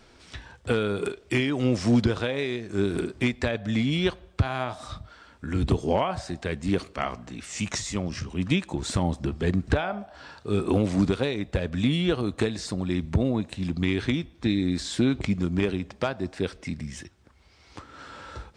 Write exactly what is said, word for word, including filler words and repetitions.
Euh, et on voudrait euh, établir par le droit, c'est-à-dire par des fictions juridiques au sens de Bentham, euh, on voudrait établir quels sont les bons et qu'ils méritent et ceux qui ne méritent pas d'être fertilisés.